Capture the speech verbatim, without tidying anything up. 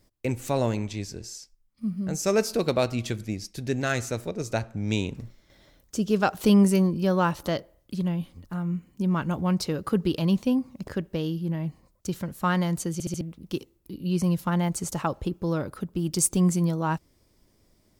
in following Jesus. Mm-hmm. And so let's talk about each of these. To deny self, what does that mean? To give up things in your life that, you know, um, you might not want to. It could be anything. It could be, you know, different finances, using your finances to help people, or it could be just things in your life